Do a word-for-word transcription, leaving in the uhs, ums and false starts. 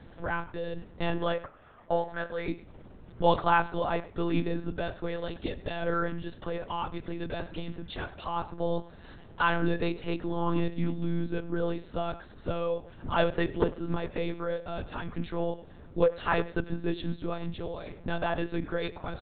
rounded, and like ultimately, while classical I believe is the best way to like get better and just play obviously the best games of chess possible. I don't know if they take long, and if you lose, it really sucks. So I would say Blitz is my favorite uh, time control. What types of positions do I enjoy? Now that is a great question.